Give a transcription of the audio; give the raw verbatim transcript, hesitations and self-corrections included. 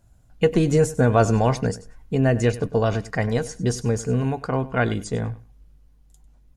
Это единственная возможность и надежда положить конец бессмысленному кровопролитию.